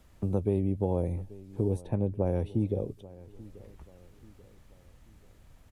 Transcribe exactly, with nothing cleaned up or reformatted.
the baby boy, who was tended by a he-goat.